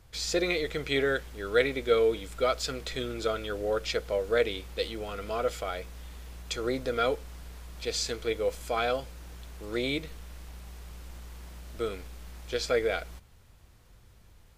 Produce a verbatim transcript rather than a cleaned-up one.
Sitting at your computer, you're ready to go, you've got some tunes on your war chip already that you want to modify. To read them out, just simply go File, Read, boom, just like that.